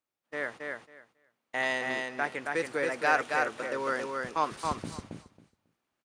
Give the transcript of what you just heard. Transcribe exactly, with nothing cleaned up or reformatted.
There, there, there. And, and back in back fifth grade, grade, I got a pair, but they were in pumps. pumps.